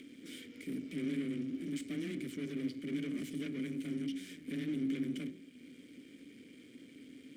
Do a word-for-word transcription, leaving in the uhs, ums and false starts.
que pionero en, en España y que fue de los primeros hace ya cuarenta años en implementar